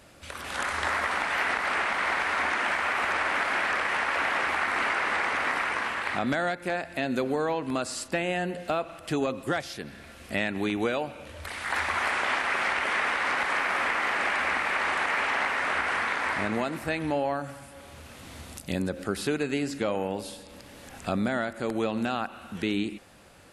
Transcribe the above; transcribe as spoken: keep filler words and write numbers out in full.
America and the world must stand up to aggression, and we will. And one thing more, in the pursuit of these goals, America will not be